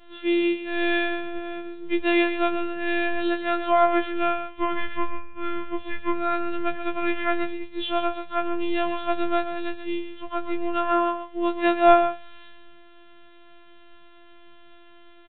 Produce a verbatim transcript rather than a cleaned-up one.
الإشارة القانونية والخدمات التي تقدمونها وكذا.